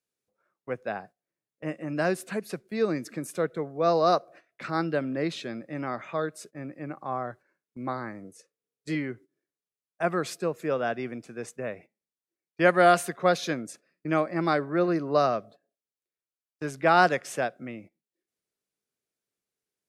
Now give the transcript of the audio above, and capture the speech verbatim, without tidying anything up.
with that. And, and those types of feelings can start to well up condemnation in our hearts and in our minds. Do you ever still feel that even to this day? Do you ever ask the questions, you know, am I really loved? Does God accept me?